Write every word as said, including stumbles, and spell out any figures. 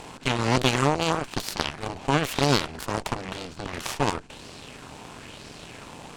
You are the only officer in whose hands ultimately is my fort.